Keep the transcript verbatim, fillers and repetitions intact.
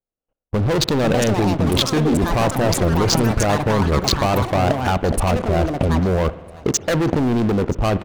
When hosting on Anchor, you can distribute your podcast on listening platforms like Spotify, Apple Podcasts, and more. It's everything you need to make a podcast.